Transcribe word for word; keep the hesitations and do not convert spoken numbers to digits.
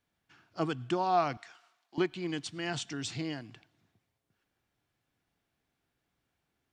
of a dog licking its master's hand.